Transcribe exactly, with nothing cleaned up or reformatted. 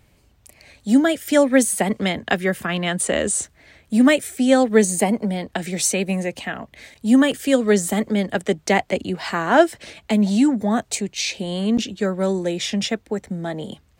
You might feel resentment of your finances. You might feel resentment of your savings account. You might feel resentment of the debt that you have, and you want to change your relationship with money.